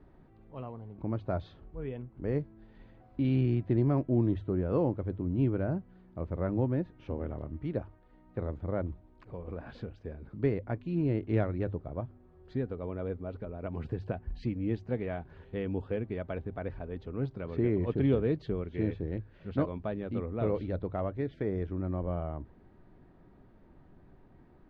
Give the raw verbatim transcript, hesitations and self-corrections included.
Hola, bona nit. Com estàs? Molt bé. Bé. I tenim un historiador que ha fet un llibre, el Ferran Gómez, sobre la vampira. Ferran, Ferran. Hola, Sebastián. Bé, aquí ya, ya tocaba. Sí, ya tocaba una vez más que habláramos de esta siniestra que ya eh, mujer que ya parece pareja de hecho nuestra, porque, sí, o sí, trío sí. de hecho, porque sí, sí. nos no, acompaña a todos i, lados. Però ja tocava que es fes una nova...